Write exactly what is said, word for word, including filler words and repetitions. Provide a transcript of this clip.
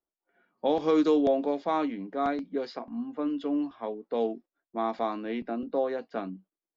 我去到旺角花園街約十五分鐘後到，麻煩你等多一陣